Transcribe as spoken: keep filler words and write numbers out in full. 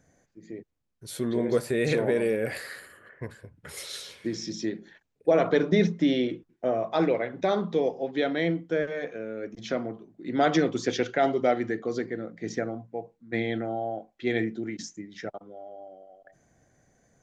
Sì, sì. sul Ce ne lungo sono. termine. Sì, sì, sì. Guarda, per dirti, eh, allora, intanto ovviamente, eh, diciamo, immagino tu stia cercando, Davide, cose che, no- che siano un po' meno piene di turisti, diciamo.